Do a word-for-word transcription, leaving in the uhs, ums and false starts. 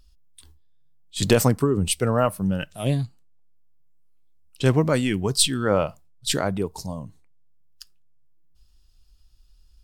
She's definitely proven. She's been around for a minute. Oh, yeah. Jeb, what about you? What's your uh, what's your ideal clone?